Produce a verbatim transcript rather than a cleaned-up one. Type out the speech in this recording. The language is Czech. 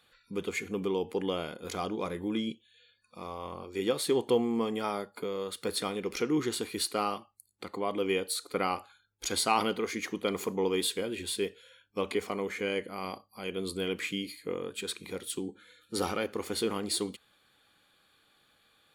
aby to všechno bylo podle řádu a regulí. Věděl jsi o tom nějak speciálně dopředu, že se chystá takováhle věc, která přesáhne trošičku ten fotbalový svět, že si velký fanoušek a, a jeden z nejlepších českých herců zahraje profesionální soutěž?